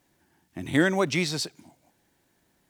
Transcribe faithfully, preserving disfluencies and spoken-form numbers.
And hearing what Jesus,